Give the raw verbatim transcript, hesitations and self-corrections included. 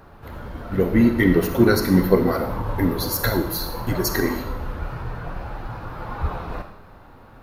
Lo vi en los curas que me formaron, en los scouts, y les creí.